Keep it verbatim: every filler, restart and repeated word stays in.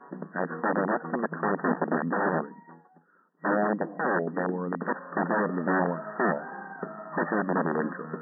I've set it up to the contents of my diary. Though on the whole, they were the best preserved of all at all, which had little interest.